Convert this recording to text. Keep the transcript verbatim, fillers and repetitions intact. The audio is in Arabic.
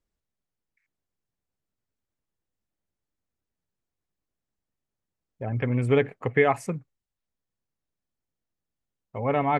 يعني انت بالنسبه لك الكافيه احسن؟ هو انا معاك